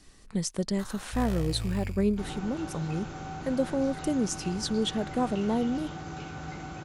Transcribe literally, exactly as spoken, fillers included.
witnessed the death of pharaohs who had reigned a few months only, and the fall of dynasties which had governed nine